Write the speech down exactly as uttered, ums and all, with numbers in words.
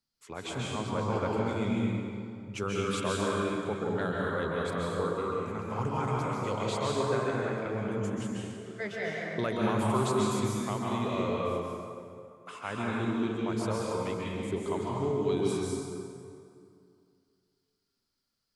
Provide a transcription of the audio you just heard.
reflection. I was like, oh, that comedian journey started in corporate America, right? When I started working. And I thought about it. I was like, yo, I started that in like elementary school. For sure. Like my first instinct probably of hiding a little bit of myself or making me feel comfortable was